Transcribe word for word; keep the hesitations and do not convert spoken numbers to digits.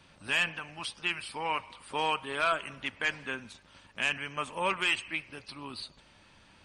than the Muslims fought for their independence. And we must always speak the truth.